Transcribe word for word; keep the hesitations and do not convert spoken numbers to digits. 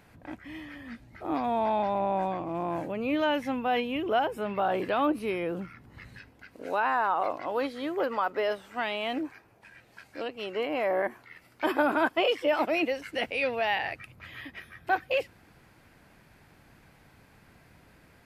Oh, when you love somebody, you love somebody, don't you? Wow, I wish you was my best friend. Looky there. He's telling me to stay back.